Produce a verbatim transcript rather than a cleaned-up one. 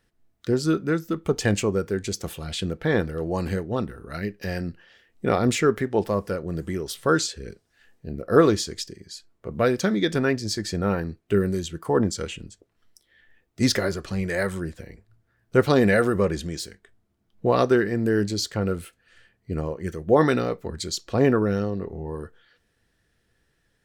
there's a, there's the potential that they're just a flash in the pan. They're a one-hit wonder, right? And, you know, I'm sure people thought that when the Beatles first hit in the early sixties. But by the time you get to nineteen sixty-nine, during these recording sessions, these guys are playing everything. They're playing everybody's music while they're in there just kind of, you know, either warming up or just playing around or